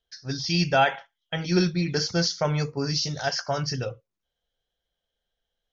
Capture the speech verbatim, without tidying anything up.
will see that and you will be dismissed from your position as councillor.